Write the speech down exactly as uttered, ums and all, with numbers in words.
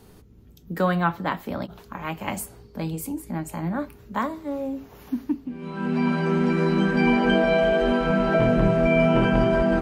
going off of that feeling. All right, guys, Blair Hastings, and I'm signing off. Bye.